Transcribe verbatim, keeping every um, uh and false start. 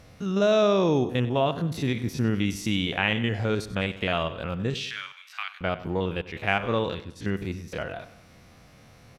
Hello, and welcome to the Consumer V C. I am your host, Mike Gallup, and on this show, we talk about the world of venture capital and consumer-facing startup.